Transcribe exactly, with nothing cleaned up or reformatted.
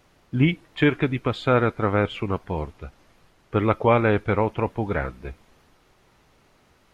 Lì cerca di passare attraverso una porta, per la quale è però troppo grande.